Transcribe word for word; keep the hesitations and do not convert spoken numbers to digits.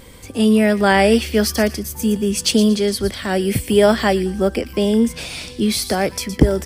in your life. You'll start to see these changes with how you feel, how you look at things. You start to build